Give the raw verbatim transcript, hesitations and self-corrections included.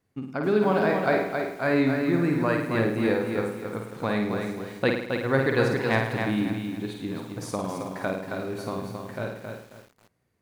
I really want to. I, I, I really like the idea of, of, of playing with like like a record doesn't have to be just you know a song cut, another song cut.